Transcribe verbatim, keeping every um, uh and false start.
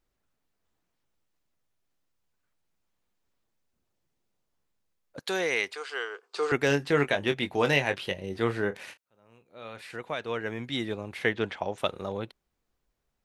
对，就是就是跟就是感觉比国内还便宜，就是可能呃十块多人民币就能吃一顿炒粉了。我